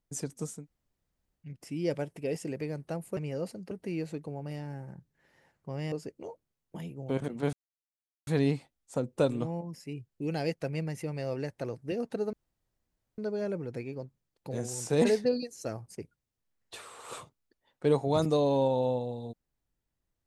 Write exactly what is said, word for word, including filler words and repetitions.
en cierto sentido. Sí, aparte que a veces le pegan tan fuerte miedoso, entonces y yo soy como media, como media, entonces, no, ay, como que, Preferí saltarlo. no, sí. Y una vez también me encima me doblé hasta los dedos tratando de pegar la pelota, que con, ¿En como con serio? tres dedos guinzados, sí. Pero jugando.